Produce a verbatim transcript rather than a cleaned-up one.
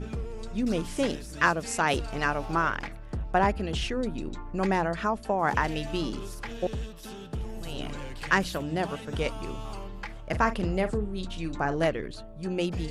You may think out of sight and out of mind, but I can assure you, no matter how far I may be, I shall never forget you. If I can never reach you by letters, you may be